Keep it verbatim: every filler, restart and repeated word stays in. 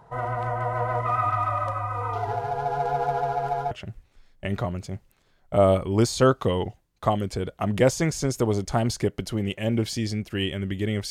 And commenting. Uh, Lyserco commented, I'm guessing since there was a time skip between the end of season three and the beginning of